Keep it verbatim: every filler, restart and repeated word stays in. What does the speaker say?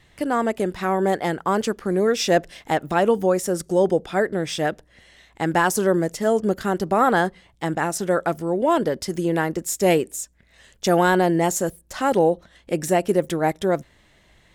economic empowerment and entrepreneurship at Vital Voices Global Partnership, Ambassador Mathilde Mukantabana, Ambassador of Rwanda to the United States, Joanna Nesseth Tuttle, Executive Director of